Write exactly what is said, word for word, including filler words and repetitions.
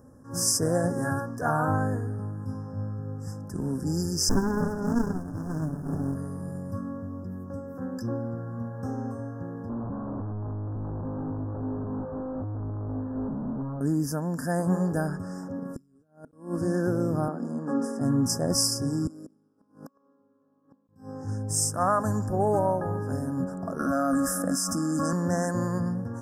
ser jeg dig, du viser mig. Lys omkring dig, du videre i min fantasi. Som en bro over vand, holder vi fast i hinanden.